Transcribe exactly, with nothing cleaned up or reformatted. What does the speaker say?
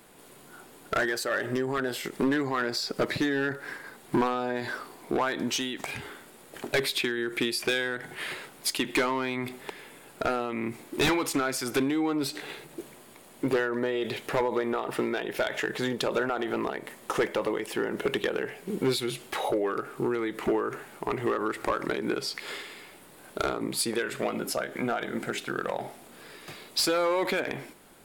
I guess sorry, new harness, new harness up here. My white Jeep exterior piece there. Let's keep going. Um, and what's nice is the new ones, they're made probably not from the manufacturer, because you can tell they're not even like clicked all the way through and put together. This was poor, really poor on whoever's part made this. Um, see, there's one that's like not even pushed through at all. So, okay.